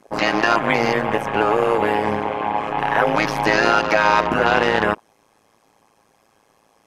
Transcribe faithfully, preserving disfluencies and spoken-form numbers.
In the wind that's blowing, and we still got blood in our